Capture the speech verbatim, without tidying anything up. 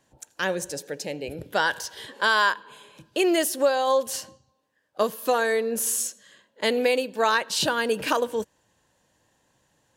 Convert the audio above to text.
I was just pretending, but uh, in this world of phones and many bright, shiny, colourful